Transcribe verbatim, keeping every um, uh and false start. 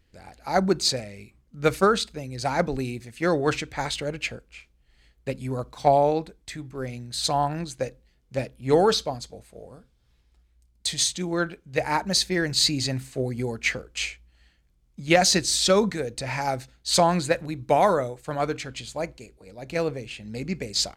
that, I would say the first thing is I believe if you're a worship pastor at a church, that you are called to bring songs that that you're responsible for to steward the atmosphere and season for your church. Yes, it's so good to have songs that we borrow from other churches like Gateway, like Elevation, maybe Bayside,